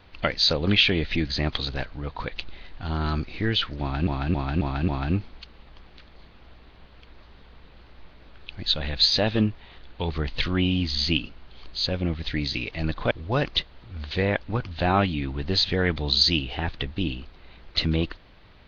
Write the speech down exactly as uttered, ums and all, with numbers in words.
Alright, so let me show you a few examples of that real quick. Um, here's one, one, one, one, one. Alright, so I have seven over three z. seven over three z. And the question, what, va what value would this variable z have to be to make